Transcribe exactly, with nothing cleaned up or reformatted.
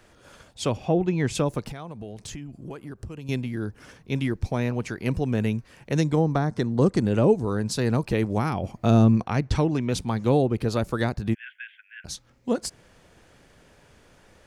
So holding yourself accountable to what you're putting into your into your plan, what you're implementing, and then going back and looking it over and saying, okay, wow, um, I totally missed my goal because I forgot to do this, this, and this. Let's